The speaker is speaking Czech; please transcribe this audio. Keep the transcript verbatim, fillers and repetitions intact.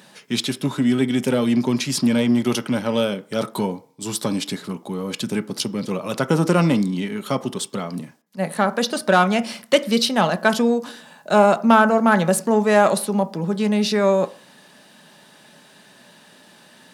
Ještě v tu chvíli, kdy teda jim končí směna, jim někdo řekne, hele, Jarko, zůstaň ještě chvilku, jo, ještě tady potřebujeme tohle. Ale takhle to teda není, chápu to správně. Ne, chápeš to správně. Teď většina lékařů uh, má normálně ve smlouvě osm a půl hodiny, že jo,